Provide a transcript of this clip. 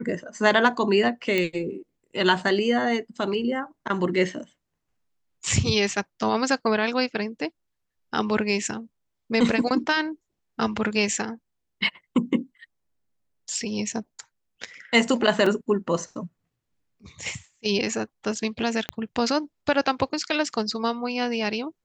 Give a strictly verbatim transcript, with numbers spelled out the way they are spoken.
hamburguesas. O sea, era la comida que, en la salida de tu familia, hamburguesas. Sí, exacto. Vamos a comer algo diferente. Hamburguesa. Me preguntan, hamburguesa. Sí, exacto. Es tu placer culposo. Sí, exacto. Es mi placer culposo, pero tampoco es que los consuma muy a diario.